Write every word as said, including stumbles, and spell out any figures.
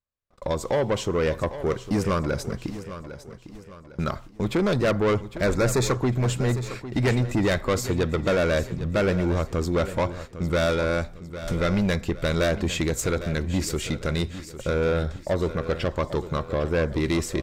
az A-ba sorolják, akkor Izland lesz neki. Na, úgyhogy nagyjából ez lesz, és akkor itt most még, igen, itt írják azt, hogy ebbe bele lehet, belenyúlhat az UEFA, mivel, mivel mindenképpen lehetőséget szeretnének biztosítani azoknak a csapatoknak az é bé részvételére,